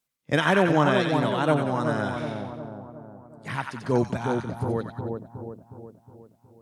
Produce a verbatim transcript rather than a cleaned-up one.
And I don't want to, you know, I don't want to have to go back and forth.